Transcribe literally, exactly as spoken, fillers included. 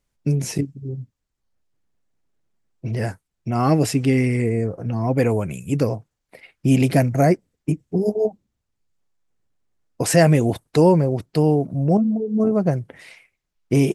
Sí, ya. No, pues sí que, no, pero bonito. Y Lican Ray, y, uh, o sea, me gustó, me gustó muy, muy, muy bacán.